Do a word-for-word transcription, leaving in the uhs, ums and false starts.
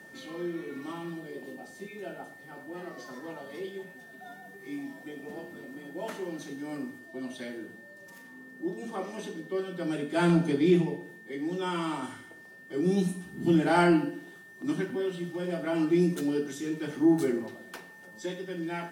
Soy hermano de, de Basila, la es abuela, que es abuela de ellos, y me, me, me gozo en el Señor conocerlo. Hubo un famoso escritor norteamericano que dijo en, una, en un funeral, no recuerdo si fue de Abraham Lincoln o del presidente Roosevelt, sé que terminaba